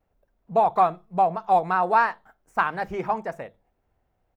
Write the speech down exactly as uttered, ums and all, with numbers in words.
บอกก่อนบอกมาออกมาว่าสามนาทีห้องจะเสร็จ